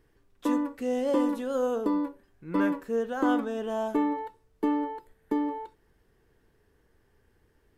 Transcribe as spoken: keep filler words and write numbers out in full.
चुके जो नखरा मेरा